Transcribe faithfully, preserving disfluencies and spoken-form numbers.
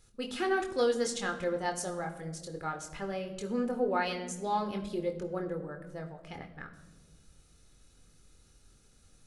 We cannot close this chapter without some reference to the goddess Pele, to whom the Hawaiians long imputed the wonderwork of their volcanic mountain.